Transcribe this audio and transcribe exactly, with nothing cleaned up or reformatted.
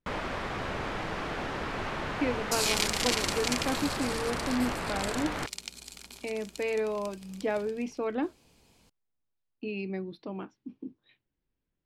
Sí, bueno, yo en mi caso sí vivo con mis padres, eh, pero ya viví sola y me gustó más.